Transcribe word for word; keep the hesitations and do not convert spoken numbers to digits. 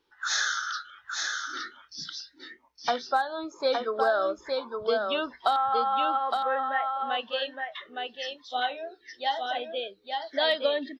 I finally saved I the well. Saved the well. Did you uh, did you uh, burn my my game my, my game fire? Yes, fire. I did. Yes, now I you're did. going to